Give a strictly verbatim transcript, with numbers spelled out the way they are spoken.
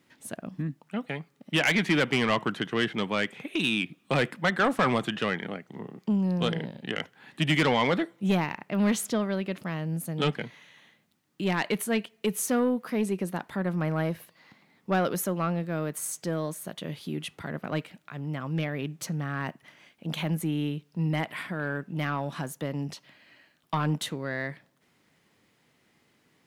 So okay, yeah, I can see that being an awkward situation of like, hey, like my girlfriend wants to join you. Like, mm. like, yeah. Did you get along with her? Yeah, and we're still really good friends. And okay, yeah, it's like it's so crazy because that part of my life, while it was so long ago, it's still such a huge part of it. Like I'm now married to Matt, and Kenzie met her now husband on tour.